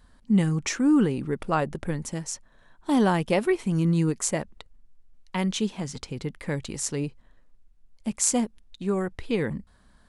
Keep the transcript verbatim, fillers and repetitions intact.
"No, truly," replied the princess. "I like everything in you except—" and she hesitated courteously, "except your appearance."